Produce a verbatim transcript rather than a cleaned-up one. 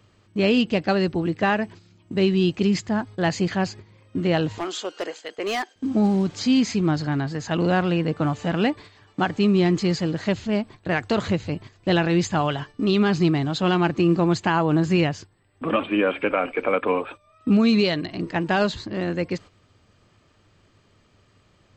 De ahí que acabe de publicar Baby y Krista, las hijas de Alfonso trece. Tenía muchísimas ganas de saludarle y de conocerle. Martín Bianchi es el jefe, redactor jefe de la revista Hola, ni más ni menos. Hola Martín, ¿cómo está? Buenos días. Buenos días, ¿qué tal? ¿Qué tal a todos? Muy bien, encantados eh, de que